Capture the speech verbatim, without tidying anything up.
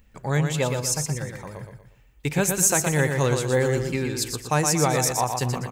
orange-yellow secondary color. Because the secondary color is rarely used, replies U I is often